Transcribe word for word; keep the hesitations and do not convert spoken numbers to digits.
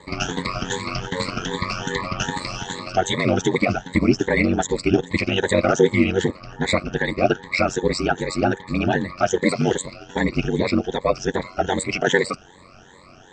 Спортивные новости уикенда. Фигуристы проверили московский лед. Впечатление Татьяны Тарасовой и Ирины Жук. На шахматных олимпиадах шансы у россиян и россиянок минимальны, а сюрпризов множество. Памятник Льву Яшину утопал в цветах. Тогда москвичи прощались со...